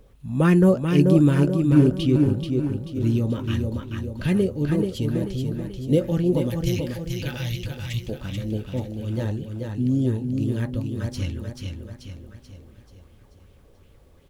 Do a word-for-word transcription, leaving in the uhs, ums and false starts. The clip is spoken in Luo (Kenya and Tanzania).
Mano e gima biro tieko riyo ma an. Kane odok chien matin, ne oringo matek ka ae to ochopo kama ne ok onyal ng'iyo gi ng'ato machielo.